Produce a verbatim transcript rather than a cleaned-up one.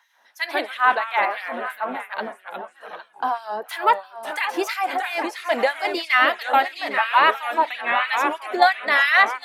ฉันเห็นภาพแล้วแกทำแบบนั้นเออฉันว่าจากที่ชายทะเลเหมือนเดิมก็ดีนะตอนที่เหมือนแบบว่าเขาไปงานนะฉันว่าเลิศนะ